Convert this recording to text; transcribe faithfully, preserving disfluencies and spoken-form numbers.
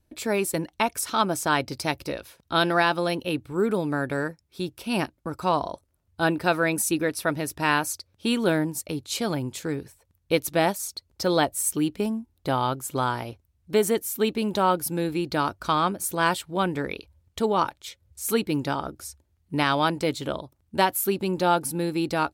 Trey's an ex-homicide detective, unraveling a brutal murder he can't recall. Uncovering secrets from his past, he learns a chilling truth. It's best to let sleeping dogs lie. Visit sleepingdogsmovie.com slash Wondery to watch Sleeping Dogs, now on digital. That's sleepingdogsmovie.com